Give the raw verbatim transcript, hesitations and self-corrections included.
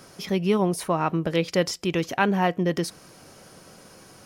Regierungsvorhaben berichtet, die durch anhaltende Diskussionen